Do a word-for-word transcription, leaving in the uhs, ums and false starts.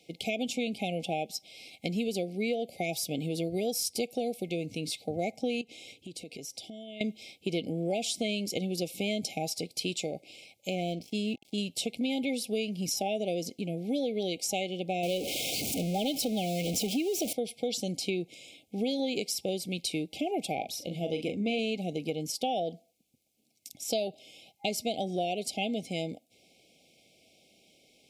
cabinetry and countertops, and he was a real craftsman. He was a real stickler for doing things correctly. He took his time. He didn't rush things, and he was a fantastic teacher. And he, he took me under his wing. He saw that I was, you know, really, really excited about it and wanted to learn. And so he was the first person to really expose me to countertops and how they get made, how they get installed. So I spent a lot of time with him.